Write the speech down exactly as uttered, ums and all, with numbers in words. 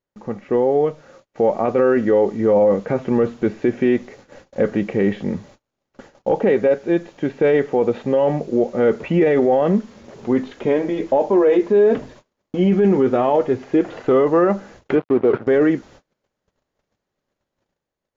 control for other your your customer specific application. Okay, that's it to say for the Snom uh, P A one, which can be operated even without a S I P server, just with a very